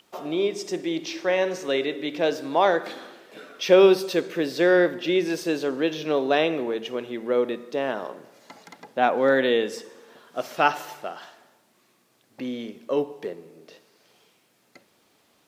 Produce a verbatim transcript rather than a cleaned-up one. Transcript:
needs to be translated because Mark chose to preserve Jesus' original language when he wrote it down. That word is aphatha, be opened.